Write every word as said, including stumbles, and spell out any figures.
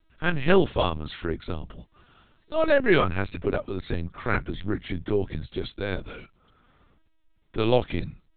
and hill farmers, for example. Not everyone has to put up with the same crap as Richard Dawkins just there, though. The lock-in